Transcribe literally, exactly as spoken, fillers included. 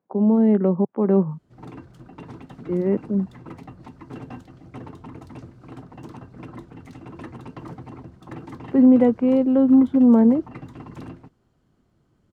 como del ojo por ojo. Debe ser. Pues mira que los musulmanes